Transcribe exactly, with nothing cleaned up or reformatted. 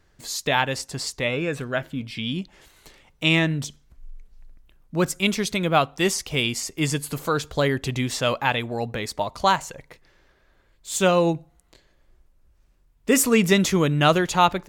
status to stay as a refugee. And what's interesting about this case is it's the first player to do so at a World Baseball Classic. So this leads into another topic